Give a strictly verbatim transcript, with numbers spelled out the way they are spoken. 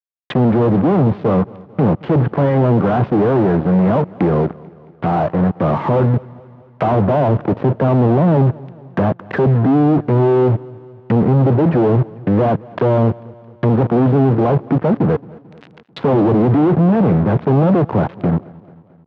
to enjoy the game. So, you know, kids playing on grassy areas in the outfield, uh, and if a hard foul ball gets hit down the line, that could be a, an individual that uh, ends up losing his life because of it. So what do you do with netting? That's another question.